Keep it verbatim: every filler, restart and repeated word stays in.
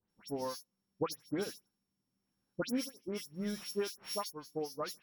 for what is good. But even if you should suffer for righteousness'